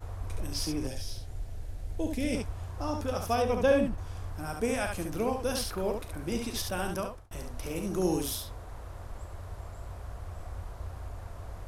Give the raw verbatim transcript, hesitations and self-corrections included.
and see this. Okay, I'll put a fiver down, and I bet I can drop this cork and make it stand up in ten goes.